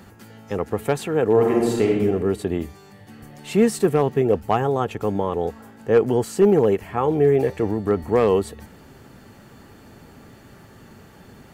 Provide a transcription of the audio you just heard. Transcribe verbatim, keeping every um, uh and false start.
and a professor at Oregon State University. She is developing a biological model that will simulate how Myrionecta rubra grows